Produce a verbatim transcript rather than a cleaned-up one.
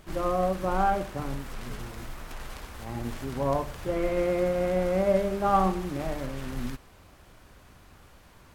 love our country, and to walk there long, narrow